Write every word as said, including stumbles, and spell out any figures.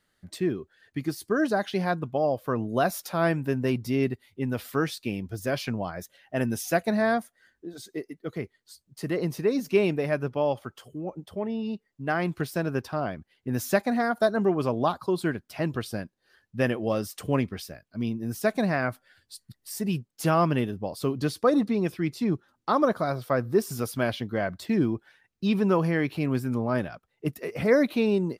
too, because Spurs actually had the ball for less time than they did in the first game possession wise. And in the second half, it, it, okay, today in today's game, they had the ball for twenty-nine percent of the time. In the second half, that number was a lot closer to ten percent than it was twenty percent. I mean, in the second half, City dominated the ball. So despite it being a three two, I'm going to classify this as a smash and grab too, even though Harry Kane was in the lineup. It, it Harry Kane